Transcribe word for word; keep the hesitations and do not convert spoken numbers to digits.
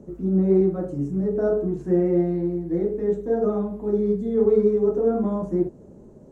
Épimé baptisme est à pousser, les pêches talents, coyez du oui, autrement c'est